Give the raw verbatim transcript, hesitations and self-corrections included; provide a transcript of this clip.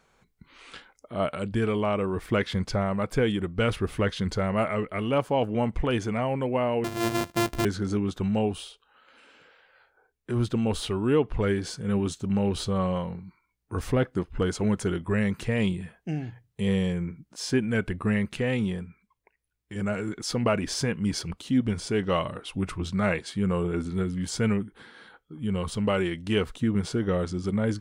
I, I did a lot of reflection time. I tell you, the best reflection time. I, I, I left off one place, and I don't know why I always is because it was the most. It was the most surreal place, and it was the most um, reflective place. I went to the Grand Canyon, mm. and sitting at the Grand Canyon, and I, somebody sent me some Cuban cigars, which was nice. You know, as, as you send, you know, somebody a gift, Cuban cigars is a nice